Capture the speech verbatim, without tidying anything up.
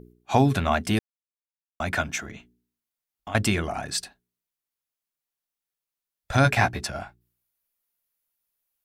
Hold an ideal my country. Idealized. Per capita.